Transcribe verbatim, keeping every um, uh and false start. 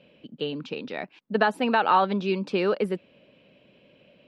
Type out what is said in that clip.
game changer. The best thing about Olive and June too is it's